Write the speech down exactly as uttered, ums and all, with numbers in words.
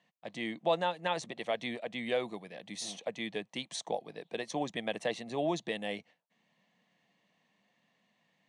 I do well now. Now it's a bit different. I do I do yoga with it. I do mm. I do the deep squat with it. But it's always been meditation. It's always been a